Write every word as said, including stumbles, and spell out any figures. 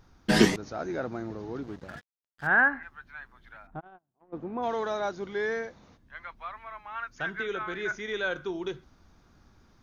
இந்த சாதிகார பையன் கூட ஓடி போயிட்டா. சும்மா ஓட விடாதா சொல்லு. எங்க பரம்பரமான சன் டிவில பெரிய சீரியலா எடுத்து விடு.